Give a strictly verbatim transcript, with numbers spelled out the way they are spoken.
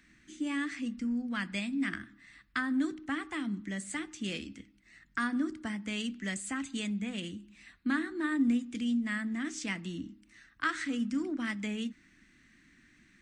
Hiahidu wadena, anut badam blasatied, anut bade blasatiende, mama netri na nasyadi, ahidu wade